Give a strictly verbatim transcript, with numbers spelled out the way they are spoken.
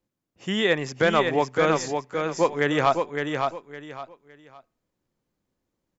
He and his band of workers work really hard. Work really hard. Work really hard. Work really hard.